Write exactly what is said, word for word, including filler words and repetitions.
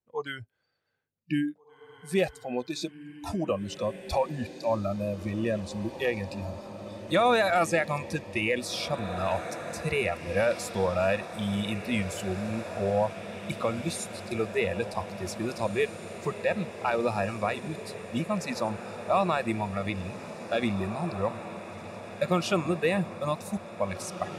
og du, du vet på en måte ikke hvordan du skal ta ut all denne viljen som du egentlig har. Ja, jeg, altså jeg kan til dels skjønne at trenere står der i intervjusonen og ikke har lyst til å dele taktiske detaljer. For dem er jo det her en vei ut. De kan si sånn, ja, nei, de mangler viljen. Det er viljen det handler om. Jeg kan skjønne det, men at fotballeksperter